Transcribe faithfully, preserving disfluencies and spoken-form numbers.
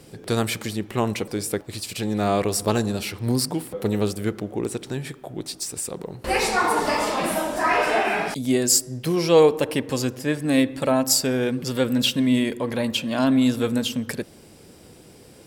To nam się później plącze. To jest takie ćwiczenie na rozwalenie naszych mózgów, ponieważ dwie półkule zaczynają się kłócić ze sobą. Też mam coś dla Ciebie. Jest dużo takiej pozytywnej pracy z wewnętrznymi ograniczeniami, z wewnętrznym krytykiem.